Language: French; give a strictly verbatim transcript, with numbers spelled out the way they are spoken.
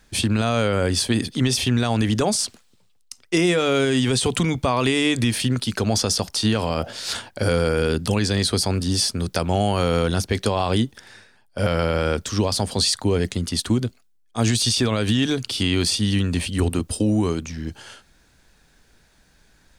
Film-là, euh, il, se fait, il met ce film-là en évidence. Et euh, il va surtout nous parler des films qui commencent à sortir euh, dans les années soixante-dix, notamment euh, L'inspecteur Harry, euh, toujours à San Francisco avec Clint Eastwood. Un justicier dans la ville, qui est aussi une des figures de proue euh, du,